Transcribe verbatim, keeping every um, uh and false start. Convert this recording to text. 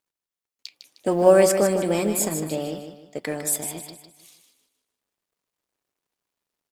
The war is going to end someday, the girl said.